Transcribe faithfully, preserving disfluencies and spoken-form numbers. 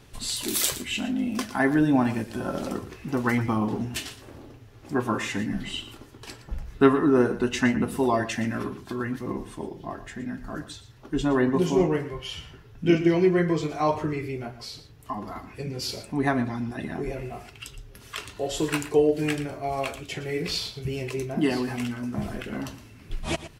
Sweet, super shiny. I really want to get the the rainbow reverse trainers. The the the train the full art trainer, the rainbow full art trainer cards. There's no rainbow. There's full? no rainbows. There's the only rainbows in Alchemy V MAX. All that in this set. We haven't gotten that yet. We have not. Also the golden uh, Eternatus V and V MAX. Yeah, we haven't gotten that either.